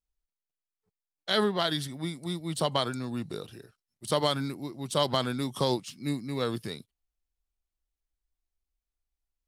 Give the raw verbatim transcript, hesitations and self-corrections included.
everybody's we we we talk about a new rebuild here. We talk about a new we talk about a new coach, new new everything.